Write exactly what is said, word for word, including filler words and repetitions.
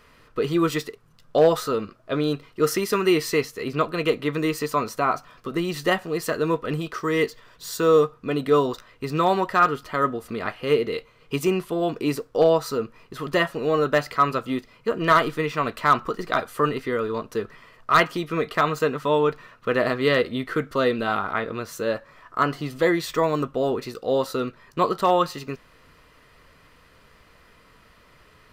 but he was just awesome. I mean, you'll see some of the assists. He's not going to get given the assists on stats, but he's definitely set them up, and he creates so many goals. His normal card was terrible for me. I hated it. His inform is awesome. It's definitely one of the best cams I've used. He's got ninety finishing on a cam. Put this guy up front if you really want to. I'd keep him at cam centre forward, but uh, yeah, you could play him there, I must say. And he's very strong on the ball, which is awesome. Not the tallest, as you can